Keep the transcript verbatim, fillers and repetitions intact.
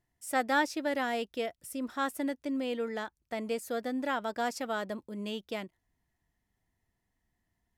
സദാശിവരായയ്ക്ക് സിംഹാസനത്തിന്മേലുള്ള തന്റെ സ്വതന്ത്ര അവകാശവാദം ഉന്നയിക്കാൻ